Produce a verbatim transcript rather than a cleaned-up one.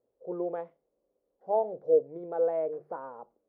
คุณรู้ไหมห้องผมมีแมลงสาบ